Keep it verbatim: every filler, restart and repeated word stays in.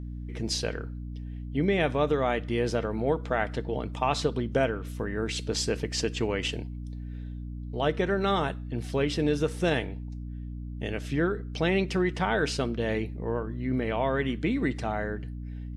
to consider. You may have other ideas that are more practical and possibly better for your specific situation. Like it or not, inflation is a thing. And if you're planning to retire someday, or you may already be retired,